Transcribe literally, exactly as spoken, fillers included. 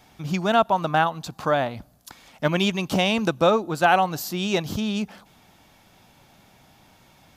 He went up on the mountain to pray. And when evening came, the boat was out on the sea, and he